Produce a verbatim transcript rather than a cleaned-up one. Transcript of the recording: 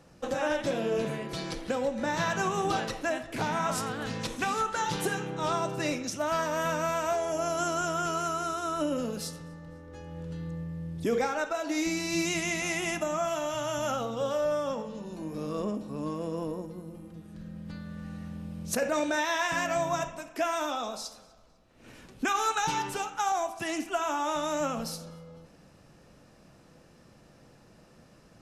That good, no matter what that cost, no matter all things lost, you gotta believe. Oh, oh, oh. Said no matter what the cost, no matter all things lost,